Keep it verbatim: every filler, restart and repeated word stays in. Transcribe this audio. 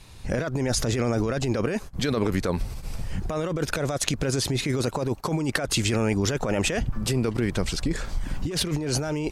Radny miasta Zielona Góra, dzień dobry. Dzień dobry, witam. Pan Robert Karwacki, prezes Miejskiego Zakładu Komunikacji w Zielonej Górze, kłaniam się. Dzień dobry, witam wszystkich. Jest również z nami